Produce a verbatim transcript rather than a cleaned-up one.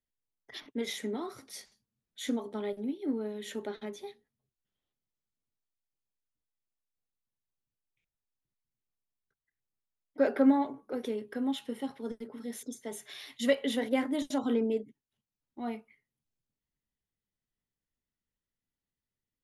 Mais je suis morte. Je suis morte dans la nuit ou euh, je suis au paradis? Co- Comment, ok, comment je peux faire pour découvrir ce qui se passe? Je vais, je vais regarder genre les médias. Ouais.